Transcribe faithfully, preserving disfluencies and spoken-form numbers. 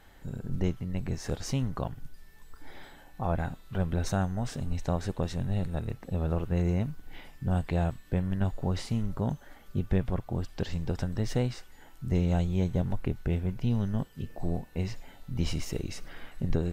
D tiene que ser cinco. Ahora reemplazamos en estas dos ecuaciones el, el valor de D. Nos va a quedar P menos Q es cinco y P por Q es trescientos treinta y seis. De allí hallamos que P es veintiuno y Q es dieciséis. Entonces